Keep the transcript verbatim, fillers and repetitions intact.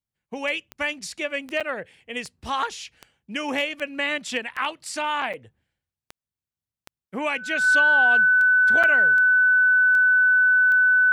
who ate Thanksgiving dinner in his posh New Haven mansion outside, who I just saw on Twitter